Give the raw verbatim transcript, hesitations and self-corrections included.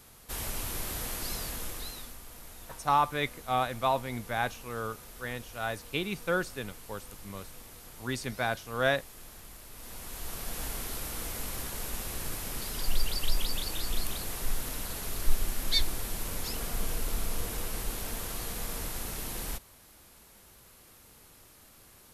A topic uh, involving Bachelor franchise. Katie Thurston, of course, with the most recent Bachelorette.